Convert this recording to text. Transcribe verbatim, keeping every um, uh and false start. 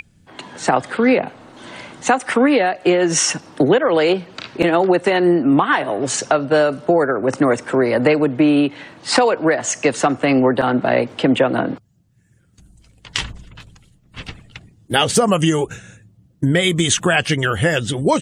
South Korea. South Korea is literally, you know, within miles of the border with North Korea. They would be so at risk if something were done by Kim Jong-un. Now, some of you may be scratching your heads. What